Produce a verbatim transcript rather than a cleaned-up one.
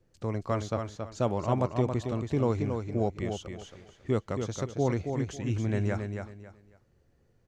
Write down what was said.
Toolin kanssa Savon ammattiopiston tiloihin Kuopiossa. Hyökkäyksessä kuoli yksi ihminen ja